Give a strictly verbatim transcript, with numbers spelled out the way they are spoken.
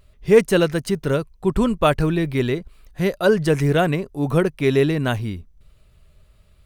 हे चलतचित्र कुठून पाठवले गेले हे अल जझिराने उघड केलेले नाही.